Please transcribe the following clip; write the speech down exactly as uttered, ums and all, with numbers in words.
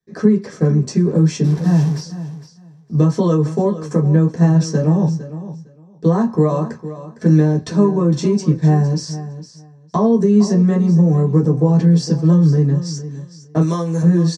Creek from Two Ocean Pass, Buffalo Fork from no pass at all, Black Rock from the Towojiti Pass. All these and many more were the waters of loneliness, among whose